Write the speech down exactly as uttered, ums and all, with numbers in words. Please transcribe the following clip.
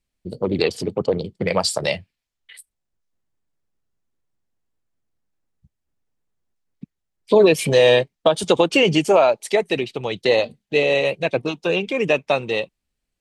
ホリデーすることに決めましたね。そうですね。まあちょっとこっちに実は付き合ってる人もいて、で、なんかずっと遠距離だったんで、